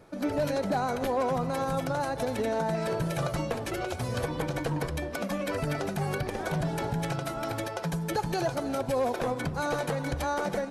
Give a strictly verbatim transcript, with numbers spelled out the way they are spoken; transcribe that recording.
ndax jële xam na boppam